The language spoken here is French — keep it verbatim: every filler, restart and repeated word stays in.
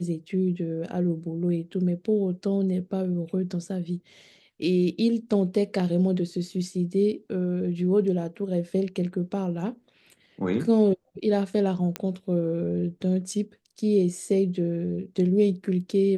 études, heu, a le boulot et tout, mais pour autant n'est pas heureux dans sa vie et il tentait carrément de se suicider, heu, du haut de la tour Eiffel, quelque part là, Oui. quand, heu, il a fait la rencontre, heu, d'un type qui essaye de de lui inculquer